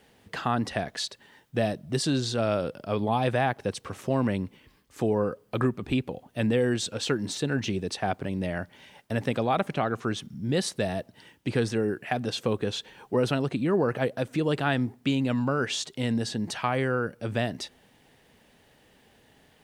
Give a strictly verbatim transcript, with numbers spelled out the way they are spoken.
context that this is a, a live act that's performing for a group of people, and there's a certain synergy that's happening there. And I think a lot of photographers miss that because they have this focus, whereas when I look at your work, I, I feel like I'm being immersed in this entire event.